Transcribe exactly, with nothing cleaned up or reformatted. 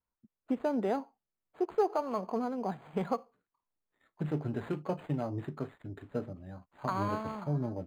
비싼데요? 숙소 값만큼 하는 거 아니에요? 그쵸. 근데 술값이나 음식값이 좀 비싸잖아요. 사, 아. 사오는 건